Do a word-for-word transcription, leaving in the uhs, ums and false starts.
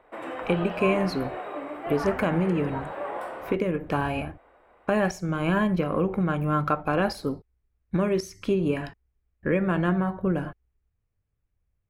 Edika enju Jose Chameleon, Fire Rutaya, Pius Mayanja orukumanywa nka Paraso, Morris Kirya, Rema Namakula,